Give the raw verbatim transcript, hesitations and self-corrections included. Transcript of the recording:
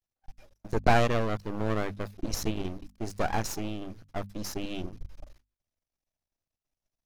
The title of the Murad of Isayin is the Asiyin of Isayin.